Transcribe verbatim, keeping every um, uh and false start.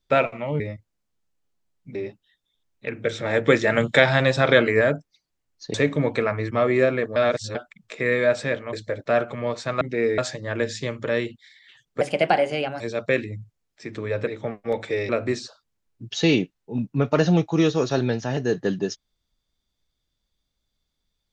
dar, ¿no? De, de- el personaje pues ya no encaja en esa realidad, no Sí, sé, como que la misma vida le va a dar señal qué debe hacer, ¿no? Despertar, cómo están las de- las señales siempre ahí. Pues, ¿qué te parece, digamos? Esa peli, si tú ya te como que la has visto. sí, um, me parece muy curioso, o sea, el mensaje de- del des-